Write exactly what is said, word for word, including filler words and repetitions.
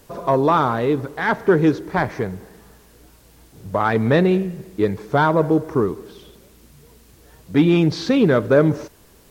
alive after his passion by many infallible proofs, being seen of them